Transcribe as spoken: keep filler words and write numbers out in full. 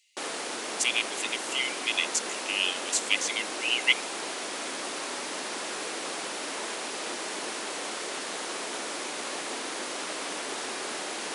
Within a few minutes, Carl was facing a roaring